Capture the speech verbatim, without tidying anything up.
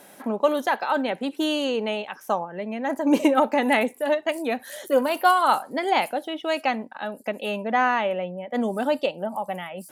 หนูก็รู้จักก็เอาเนี่ยพี่ๆในอักษรอะไรเงี้ยน่าจะมี organizer ตั้งเยอะหรือไม่ก็นั่นแหละก็ช่วยๆกันเอากันเองก็ได้อะไรเงี้ยแต่หนูไม่ค่อยเก่งเรื่อง organize